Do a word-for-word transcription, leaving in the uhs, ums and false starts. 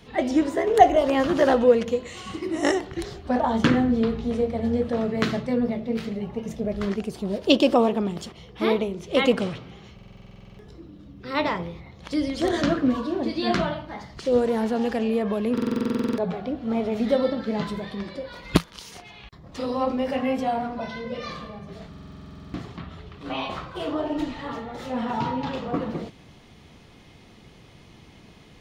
अजीब सा नहीं लग रहा है तो ज़रा बोल के पर आज हम ये चीज़ें करेंगे तो वे करते हैं हम लोग एयरटेल फिर देखते किसकी बैटिंग मिलती किसकी बैट एक एक ओवर का मैच है हेडेल्स एक एक ओवर हां डाले चल हम लोग मैगी तो और यहाँ से हमने कर लिया बॉलिंग का बैटिंग मैं रेडी जब हो तो फिर आज बैटिंग मिलते तो अब मैं करने जा रहा हूँ बैटिंग मैं एक बॉलिंग हार रहा हूँ